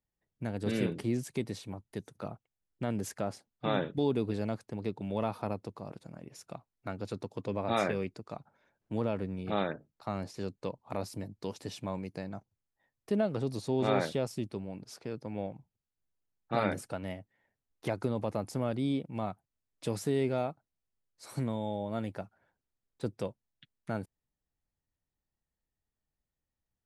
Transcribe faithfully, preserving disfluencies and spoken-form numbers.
なんか女性をうん。傷つけてしまってとか、なんですか、はい。暴力じゃなくても結構モラハラとかあるじゃないですか。なんかちょっと言葉がはい。強いとか、モラルにはい。関してちょっとハラスメントをしてしまうみたいな。ってなんかちょっと想像はい。しやすいと思うんですけれども、なんではい。すかね。逆のパターン。つまり、まあ、女性が、その、何か、ちょっと、なん